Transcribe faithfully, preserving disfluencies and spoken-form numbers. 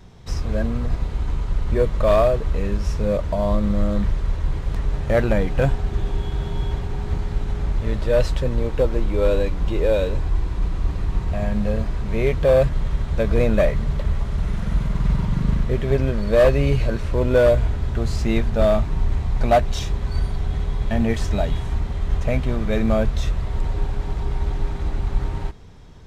when your car is uh, on uh, red light, you just neutral your gear and uh, wait uh, the green light. It will very helpful uh, to save the clutch and its life. Thank you very much.